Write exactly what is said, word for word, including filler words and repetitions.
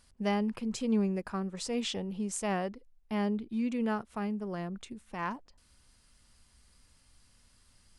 Then, continuing the conversation, he said, "And you do not find the lamb too fat?"